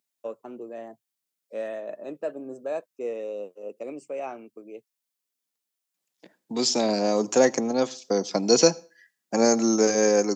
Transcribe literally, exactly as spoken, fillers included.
الحمد لله يعني. آه، انت بالنسبه لك آه، كلمني شويه عن كليتك. بص انا قلت لك ان انا في في هندسه. انا ال-